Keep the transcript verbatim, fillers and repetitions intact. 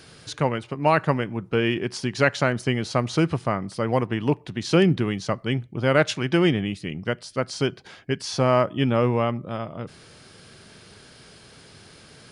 comments, but my comment would be it's the exact same thing as some super funds. They want to be looked to be seen doing something without actually doing anything. That's that's it. It's uh, you know. Um, uh,